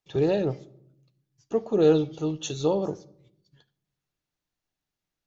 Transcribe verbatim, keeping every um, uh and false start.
aventureiro? procurando pelo tesouro.